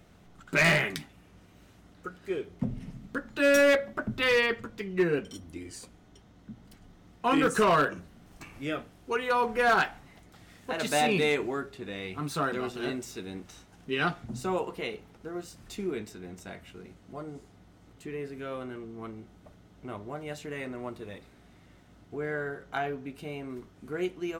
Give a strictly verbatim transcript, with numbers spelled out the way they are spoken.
Bang! Pretty good. Pretty, pretty, pretty good. Deuce. Undercard. Yep. What do y'all got? What I had a bad seen? day at work today. I'm sorry there about that. There was an incident. Yeah? So, okay, there was two incidents, actually. One two days ago and then one... No, one yesterday and then one today. Where I became greatly